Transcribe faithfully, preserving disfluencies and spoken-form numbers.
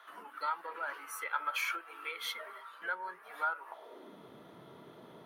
rugamba barize amashuri menshi nabo ntibaruhuwe